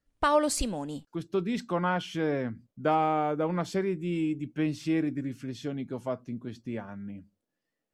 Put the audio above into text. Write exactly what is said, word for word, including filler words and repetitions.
Paolo Simoni. Questo disco nasce da, da una serie di, di pensieri, di riflessioni che ho fatto in questi anni.